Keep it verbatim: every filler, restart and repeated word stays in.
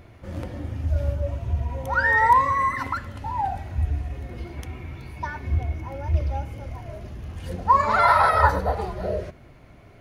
Stop this. I want to go so bad.